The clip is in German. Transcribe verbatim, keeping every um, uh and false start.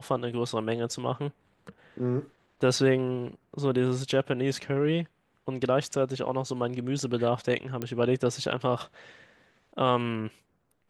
von eine größere Menge zu machen. Mhm. Deswegen so dieses Japanese Curry und gleichzeitig auch noch so meinen Gemüsebedarf decken, habe ich überlegt, dass ich einfach ähm,